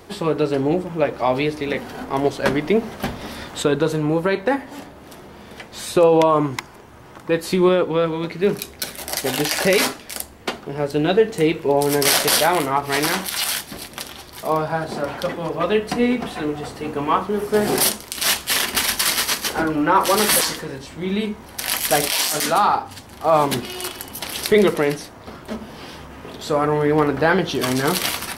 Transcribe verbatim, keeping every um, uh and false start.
so it doesn't move, like obviously like almost everything, so it doesn't move right there. So um let's see what, what, what we can do. Get this tape. It has another tape. Oh, I'm not gonna take that one off right now. Oh, it has a couple of other tapes. Let me just take them off real quick. I do not want to touch it because it's really like a lot um fingerprints, so I don't really want to damage it right now.